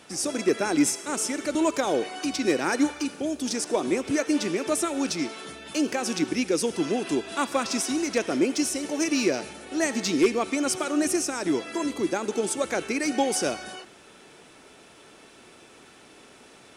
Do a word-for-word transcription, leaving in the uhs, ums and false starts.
Sobre detalhes acerca do local, itinerário e pontos de escoamento e atendimento à saúde. Em caso de brigas ou tumulto, afaste-se imediatamente sem correria. Leve dinheiro apenas para o necessário. Tome cuidado com sua carteira e bolsa.